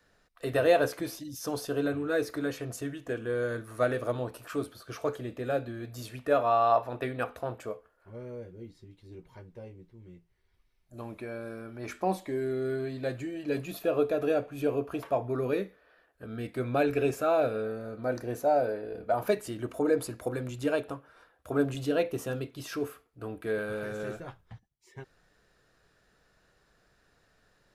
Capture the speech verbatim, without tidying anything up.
Et derrière, est-ce que si, sans Cyril Hanouna, est-ce que la chaîne C huit, elle, euh, elle valait vraiment quelque chose? Parce que je crois qu'il était là de dix-huit heures à vingt et une heures trente, tu vois. Ouais, ouais, bah oui, c'est lui qui faisait le prime time et tout, mais. Donc, euh, mais je pense que il a dû, il a dû se faire recadrer à plusieurs reprises par Bolloré, mais que malgré ça, euh, malgré ça, euh, bah en fait, c'est le problème, c'est le problème du direct, hein. Le problème du direct, et c'est un mec qui se chauffe. Donc, Ouais, c'est euh, ça.